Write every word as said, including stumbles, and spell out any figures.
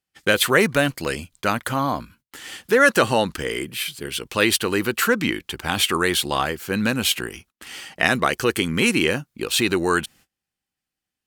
That's ray bentley dot com. There at the homepage, there's a place to leave a tribute to Pastor Ray's life and ministry. And by clicking Media, you'll see the words